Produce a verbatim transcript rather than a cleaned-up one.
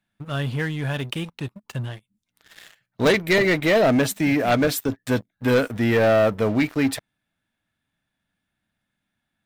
I hear you had a gig t- tonight. Late gig again. I missed the I missed the the the the, uh, the weekly. T-